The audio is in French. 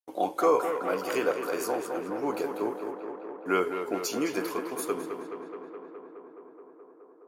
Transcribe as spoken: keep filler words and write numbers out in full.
Encore, malgré la présence d'un nouveau gâteau, le continue d'être consommé.